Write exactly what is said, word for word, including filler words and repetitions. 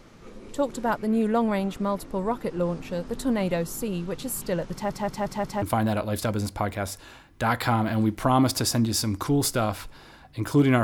Talked about the new long-range multiple rocket launcher, the Tornado C, which is still at the ta-ta-ta-ta-ta. Find that at lifestyle business podcast dot com, and we promise to send you some cool stuff, including our